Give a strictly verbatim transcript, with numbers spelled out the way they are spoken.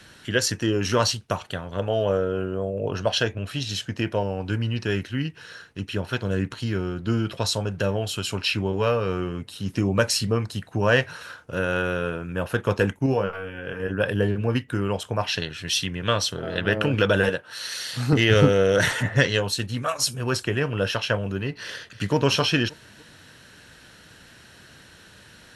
Puis là, c'était Jurassic Park, hein. Vraiment, euh, on- je marchais avec mon fils, je discutais pendant deux minutes avec lui, et puis en fait, on avait pris euh, deux, trois cents mètres d'avance sur le Chihuahua, euh, qui était au maximum, qui courait. Euh, mais en fait, quand elle court, euh, elle, elle allait moins vite que lorsqu'on marchait. Je me suis dit, mais mince, euh, elle va être longue la balade. Et, euh, et on s'est dit, mince, mais où est-ce qu'elle est? On l'a cherché à un moment donné. Et puis quand on cherchait les